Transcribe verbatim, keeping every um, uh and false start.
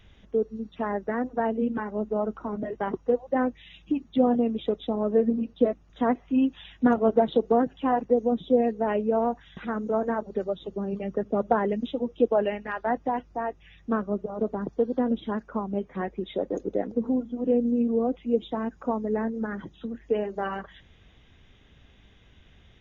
می‌کردن ولی مغازه‌ها رو کامل بسته بودن، هیچ جا نمی‌شد شما ببینید که کسی مغازه‌شو رو باز کرده باشه و یا همراه نبوده باشه با این اعتصاب. بله میشه گفت که بالای نود درصد مغازه‌ها رو بسته بودن و شهر کامل تعطیل شده بوده. حضور نیروها توی شهر کاملا محسوسه و